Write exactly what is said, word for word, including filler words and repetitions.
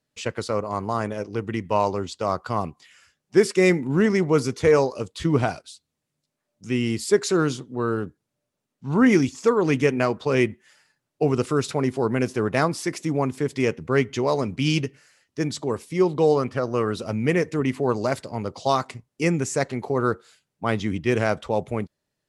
Check us out online at liberty ballers dot com. This game really was a tale of two halves. The Sixers were really thoroughly getting outplayed over the first twenty-four minutes. They were down sixty-one fifty at the break. Joel Embiid didn't score a field goal until there was a minute thirty-four left on the clock in the second quarter. Mind you, he did have twelve points